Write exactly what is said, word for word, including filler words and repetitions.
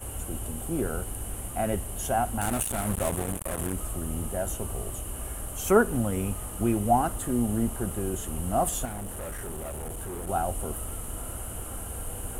we can hear, and it's amount of sound doubling every three decibels. Certainly, we want to reproduce enough sound pressure level to allow for